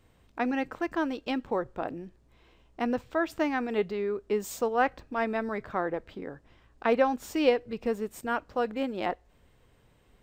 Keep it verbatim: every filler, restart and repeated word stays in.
I'm going to click on the Import button, and the first thing I'm going to do is select my memory card up here. I don't see it because it's not plugged in yet.